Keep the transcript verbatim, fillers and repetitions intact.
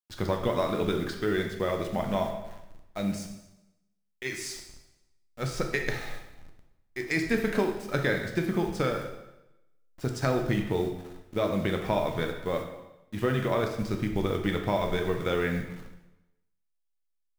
It's because I've got that little bit of experience where others might not. And it's it, it's difficult, again, it's difficult to to tell people without them being a part of it, but you've only got to listen to the people that have been a part of it, whether they're in